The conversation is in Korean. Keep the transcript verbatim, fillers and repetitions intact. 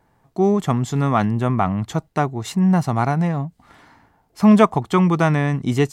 고 점수는 완전 망쳤다고 신나서 말하네요. 성적 걱정보다는 이제